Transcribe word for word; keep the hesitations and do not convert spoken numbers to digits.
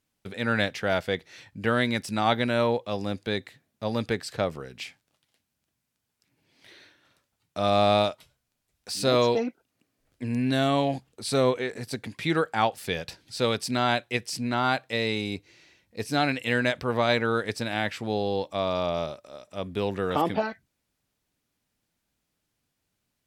of internet traffic during its Nagano Olympic Olympics coverage. Uh, so Netscape? no, so it, it's a computer outfit. So it's not, it's not a, it's not an internet provider. It's an actual, uh, a builder of Compaq? Com-